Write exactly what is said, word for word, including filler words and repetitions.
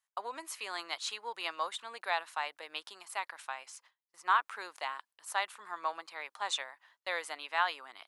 A woman's feeling that she will be emotionally gratified by making a sacrifice does not prove that, aside from her momentary pleasure, there is any value in it.